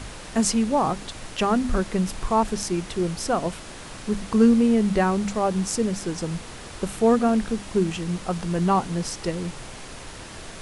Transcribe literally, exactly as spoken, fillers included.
As he walked, John Perkins prophesied to himself, with gloomy and downtrodden cynicism, the foregone conclusion of the monotonous day.